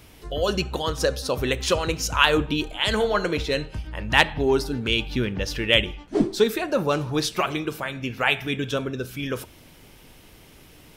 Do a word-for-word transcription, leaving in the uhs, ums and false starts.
all the concepts of electronics, IoT and home automation, and that course will make you industry ready. So if you are the one who is struggling to find the right way to jump into the field of